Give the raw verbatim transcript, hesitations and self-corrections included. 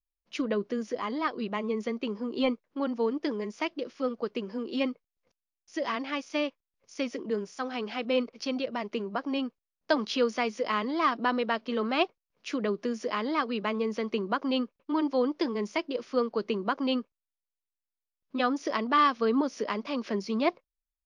Chủ đầu tư dự án là Ủy ban Nhân dân tỉnh Hưng Yên, nguồn vốn từ ngân sách địa phương của tỉnh Hưng Yên. Dự án hai C, xây dựng đường song hành hai bên trên địa bàn tỉnh Bắc Ninh. Tổng chiều dài dự án là ba mươi ba ki lô mét. Chủ đầu tư dự án là Ủy ban Nhân dân tỉnh Bắc Ninh, nguồn vốn từ ngân sách địa phương của tỉnh Bắc Ninh. Nhóm dự án ba với một dự án thành phần duy nhất.